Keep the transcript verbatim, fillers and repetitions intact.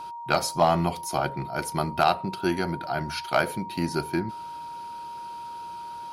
Das waren noch Zeiten, als man Datenträger mit einem Streifen Tesafilm